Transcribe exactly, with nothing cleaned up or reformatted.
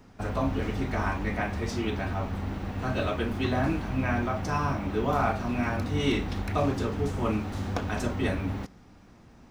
จะต้องเปลี่ยนวิธีการในการใช้ชีวิตนะครับถ้าเกิดเราเป็นฟรีแลนซ์ทำงานรับจ้างหรือว่าทำงานที่ต้องไปเจอผู้คนอาจจะเปลี่ยน